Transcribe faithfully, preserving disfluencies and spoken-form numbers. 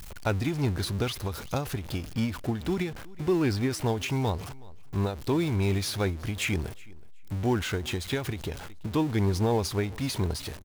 О древних государствах Африки и их культуре было известно очень мало. На то имелись свои причины. Большая часть Африки долго не знала своей письменности,